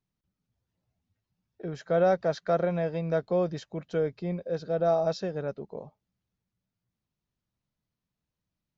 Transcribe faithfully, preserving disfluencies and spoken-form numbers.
Euskara kaxkarren egindako diskurtsoekin ez gara ase geratuko.